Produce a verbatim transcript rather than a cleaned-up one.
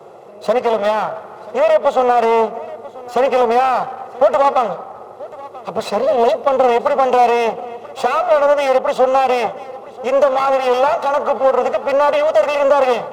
சனிக்கிழமையா? இவர் எப்ப சொன்னாரு? சனிக்கிழமையா? போட்டு பார்ப்பாங்க. அப்ப சரியா லைக் பண்றாரு. எப்படி பண்றாரு? ஷாம் நடந்தது இவர் எப்படி சொன்னாரு? இந்த மாதிரி எல்லாம் கணக்கு போடுறதுக்கு பின்னாடி யூதர்கள் இருந்தார்கள்.